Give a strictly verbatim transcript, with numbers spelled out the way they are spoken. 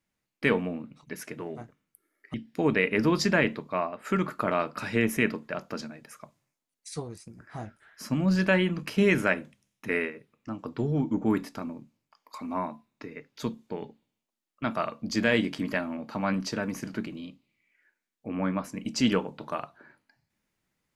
って思うんですけど、はい。一方で江戸時代とか古くから貨幣制度ってあったじゃないですか。そうですね。はい。その時代の経済ってなんかどう動いてたのかなってちょっとなんか時代劇みたいなのをたまにチラ見するときに思いますね。一両とか